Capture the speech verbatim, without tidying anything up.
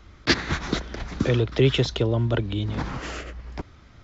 электрический ламборгини